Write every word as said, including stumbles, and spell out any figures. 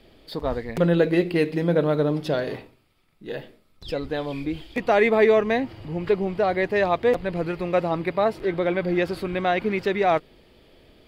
सुखा रखे। बनने लगे केतली में गर्मा गर्म चाय। ये चलते हैं हम भी। तारी भाई और मैं घूमते घूमते आ गए थे यहाँ पे अपने भद्रतुंगा धाम के पास। एक बगल में भैया से सुनने में आया कि नीचे भी आ